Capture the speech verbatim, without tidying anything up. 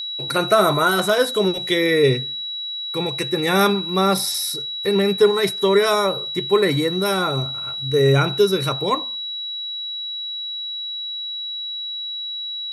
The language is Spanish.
tanta mamada, ¿sabes? Como que, como que tenía más en mente una historia tipo leyenda de antes del Japón.